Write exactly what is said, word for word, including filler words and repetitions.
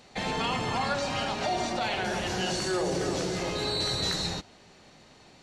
Mount Carson and Holsteiner in this group.